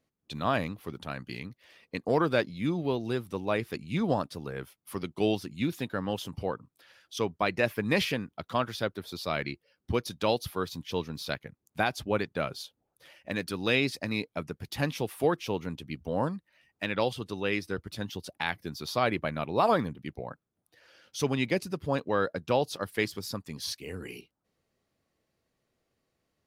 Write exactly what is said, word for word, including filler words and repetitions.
denying for the time being, in order that you will live the life that you want to live for the goals that you think are most important. So by definition, a contraceptive society puts adults first and children second. That's what it does. And it delays any of the potential for children to be born. And it also delays their potential to act in society by not allowing them to be born. So when you get to the point where adults are faced with something scary,